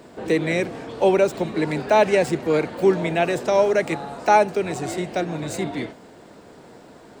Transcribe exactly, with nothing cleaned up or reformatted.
Tener obras complementarias y poder culminar esta obra que tanto necesita el municipio.